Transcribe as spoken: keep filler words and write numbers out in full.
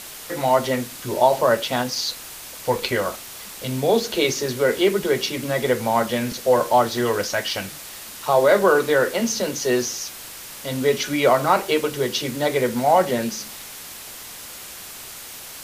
margin to offer a chance for cure. In most cases, we are able to achieve negative margins or R zero resection. However, there are instances in which we are not able to achieve negative margins